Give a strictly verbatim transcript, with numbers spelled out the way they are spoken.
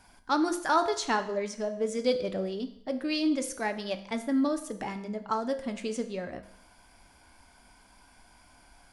Almost all the travelers who have visited Italy agree in describing it as the most abandoned of all the countries of Europe.